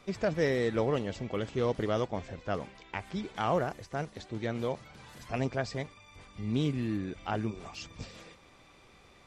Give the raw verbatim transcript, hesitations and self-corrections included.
de Logroño es un colegio privado concertado. Aquí ahora están estudiando, están en clase mil alumnos.